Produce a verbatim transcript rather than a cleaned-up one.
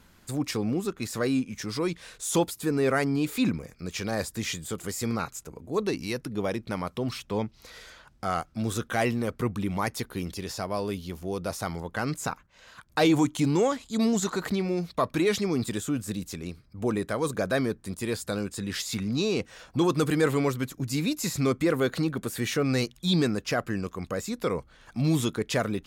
Озвучил музыкой своей и чужой собственные ранние фильмы, начиная с тысяча девятьсот восемнадцатого года, и это говорит нам о том, что а, музыкальная проблематика интересовала его до самого конца. А его кино и музыка к нему по-прежнему интересуют зрителей. Более того, с годами этот интерес становится лишь сильнее. Ну вот, например, вы, может быть, удивитесь, но первая книга, посвященная именно Чаплину-композитору, «Музыка Чарли